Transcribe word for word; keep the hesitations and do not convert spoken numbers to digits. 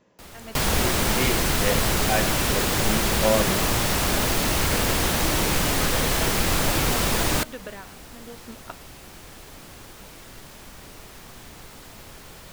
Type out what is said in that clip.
Dobrá, nedal jsem